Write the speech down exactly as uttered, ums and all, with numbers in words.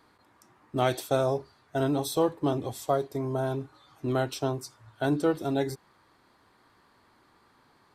Night fell, and an assortment of fighting men and merchants entered and exited